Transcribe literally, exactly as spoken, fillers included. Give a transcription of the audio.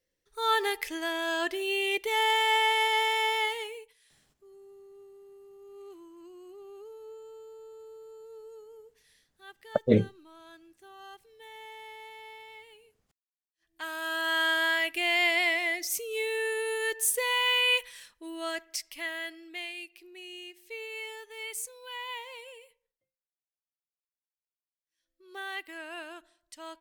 on a cloudy day. Ooh, I've got Okay. the month of May. I guess you'd say, what can make me feel this way? My girl, talk